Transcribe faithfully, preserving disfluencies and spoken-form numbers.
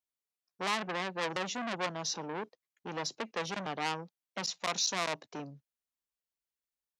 L'arbre gaudeix d'una bona salut i l'aspecte general és força òptim.